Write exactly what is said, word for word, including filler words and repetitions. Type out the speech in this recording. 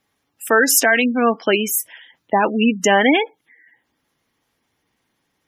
first starting from a place that we've done it,